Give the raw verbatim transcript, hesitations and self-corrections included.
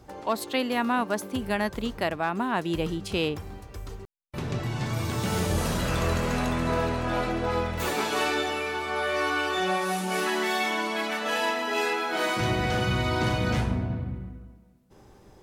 ઓસ્ટ્રેલિયામાં વસ્તી ગણતરી કરવામાં આવી રહી છે.